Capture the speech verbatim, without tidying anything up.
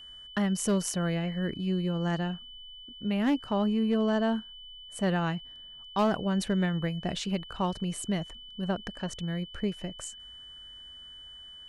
I am so sorry I hurt you, Yoletta. May I call you Yoletta? Said I, all at once remembering that she had called me Smith without the customary prefix.